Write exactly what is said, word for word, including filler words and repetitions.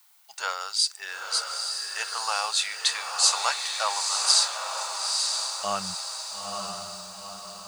does is it allows you to select elements on, on